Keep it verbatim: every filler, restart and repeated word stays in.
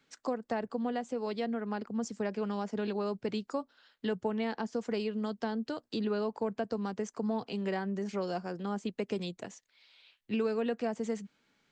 cortar como la cebolla normal, como si fuera que uno va a hacer el huevo perico, lo pone a, a sofreír no tanto y luego corta tomates como en grandes rodajas, ¿no? Así pequeñitas. Luego lo que haces es